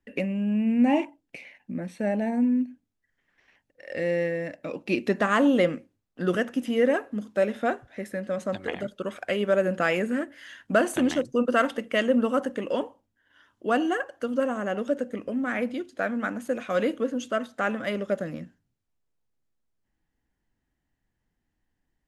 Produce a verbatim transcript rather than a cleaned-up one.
انك مثلا آه، اوكي تتعلم لغات كتيرة مختلفة بحيث ان انت مثلا تقدر تمام. تروح اي بلد انت عايزها، بس مش تمام. هتكون بتعرف تتكلم لغتك الام. ولا تفضل على لغتك الام عادي وبتتعامل مع الناس اللي حواليك بس مش هتعرف تتعلم اي لغة تانية.